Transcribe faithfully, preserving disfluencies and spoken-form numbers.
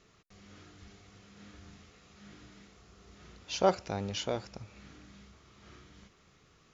шахта а не шахта